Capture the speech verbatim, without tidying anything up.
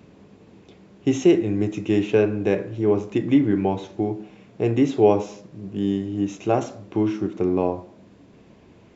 he said in mitigation that he was deeply remorseful and this was be his last brush with the law